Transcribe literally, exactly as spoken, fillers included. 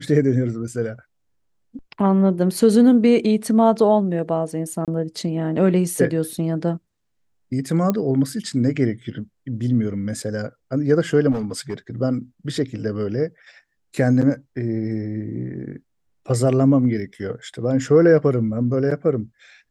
şeye dönüyoruz mesela. Anladım. Sözünün bir itimadı olmuyor bazı insanlar için yani. Öyle Evet. hissediyorsun ya da. İtimadı olması için ne gerekir bilmiyorum mesela. Hani ya da şöyle mi olması gerekir? Ben bir şekilde böyle kendimi eee, pazarlamam gerekiyor. İşte ben şöyle yaparım, ben böyle yaparım.